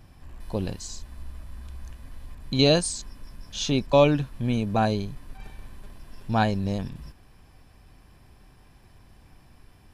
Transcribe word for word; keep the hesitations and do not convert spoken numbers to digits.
college. Yes, she called me by my name.